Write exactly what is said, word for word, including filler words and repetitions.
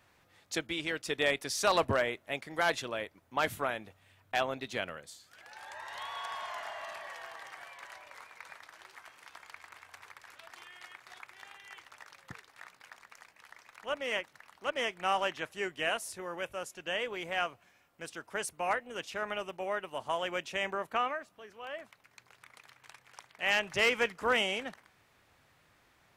to be here today to celebrate and congratulate my friend, Ellen DeGeneres. Let me, let me acknowledge a few guests who are with us today. We have Mister Chris Barton, the chairman of the board of the Hollywood Chamber of Commerce. Please wave. And David Green,